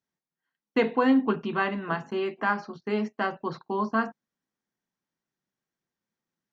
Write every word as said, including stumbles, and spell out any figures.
Se pueden cultivar en macetas o cestas boscosas